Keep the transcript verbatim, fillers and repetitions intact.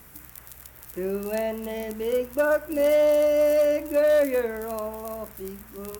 To any big buck nigger, you're all off equal